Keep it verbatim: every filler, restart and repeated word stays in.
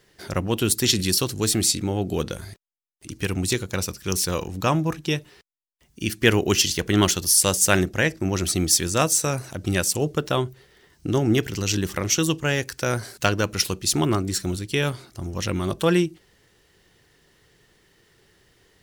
Работаю с тысяча девятьсот восемьдесят седьмого года. И первый музей как раз открылся в Гамбурге. И в первую очередь я понимал, что это социальный проект, мы можем с ними связаться, обменяться опытом. Но мне предложили франшизу проекта. Тогда пришло письмо на английском языке, там, уважаемый Анатолий.